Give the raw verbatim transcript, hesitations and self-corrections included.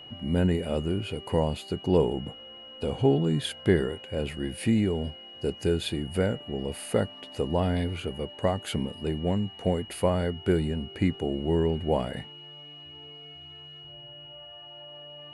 many others across the globe. The Holy Spirit has revealed that this event will affect the lives of approximately one point five billion people worldwide.